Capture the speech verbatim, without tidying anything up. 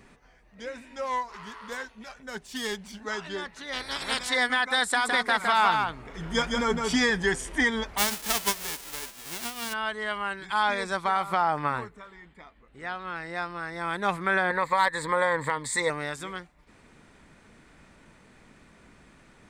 There's no, there's no, no change, right? No change, no, no change, not just a better farm. You, you know, change, you're still on top of it, right? No, no, dear man, always a farm, man. Totally on top. Yeah, man, yeah, man, yeah, man. Enough me learn, enough artists me learn from same way, you see me?